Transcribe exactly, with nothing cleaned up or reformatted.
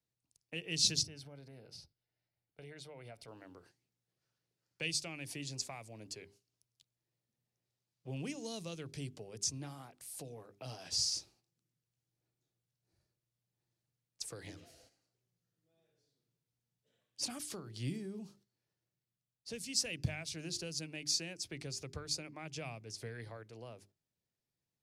It it's just is what it is. But here's what we have to remember. Based on Ephesians five, one and two. When we love other people, it's not for us. It's for him. It's not for you. So if you say, Pastor, this doesn't make sense because the person at my job is very hard to love.